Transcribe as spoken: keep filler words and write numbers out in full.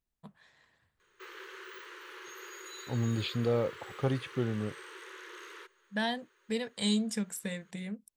Onun dışında kokoreç bölümü. Ben benim en çok sevdiğim